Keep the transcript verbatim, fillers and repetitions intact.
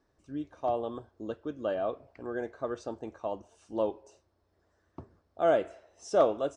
three column liquid layout, and we're going to cover something called float. All right, so let's